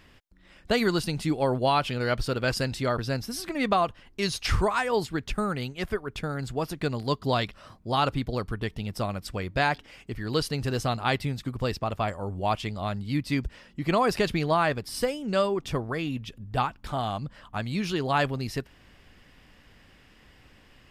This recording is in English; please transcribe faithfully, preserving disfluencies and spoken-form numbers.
Thank you for listening to or watching another episode of S N T R Presents. This is going to be about, is Trials returning? If it returns, what's it going to look like? A lot of people are predicting it's on its way back. If you're listening to this on iTunes, Google Play, Spotify, or watching on YouTube, you can always catch me live at say no to rage dot com. I'm usually live when these hit